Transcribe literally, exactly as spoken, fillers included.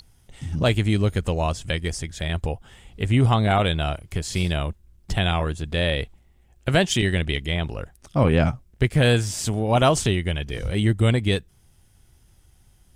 Mm-hmm. Like if you look at the Las Vegas example, if you hung out in a casino ten hours a day, eventually you're going to be a gambler. Oh, yeah. Because what else are you going to do? You're going to get